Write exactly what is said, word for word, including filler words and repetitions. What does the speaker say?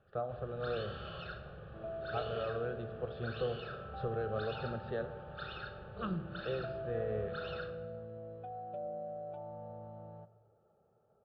Estábamos hablando de alrededor del diez por ciento sobre el valor comercial. Este...